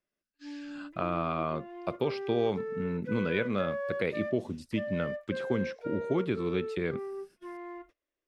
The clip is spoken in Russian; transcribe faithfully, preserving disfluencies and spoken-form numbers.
А, а то, что, ну, наверное, такая эпоха действительно потихонечку уходит, вот эти